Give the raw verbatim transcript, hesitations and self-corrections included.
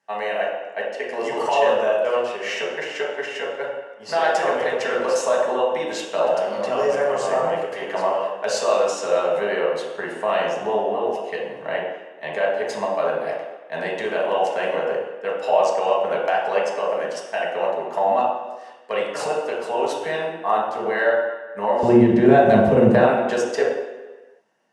I mean, I, I tickled you call it that, don't you? Sugar, sugar, sugar. You no, I took a picture. It looks like a little Beavis belt. Uh, you tell me make it come up. I saw this uh, video. It was pretty funny. It's a little little kitten, right? And a guy picks him up by the neck, and they do that little thing where they, their paws go up and their back legs go up, and they just kind of go into a coma. But he clipped the clothespin onto where normally you do that, and then put him down and just tip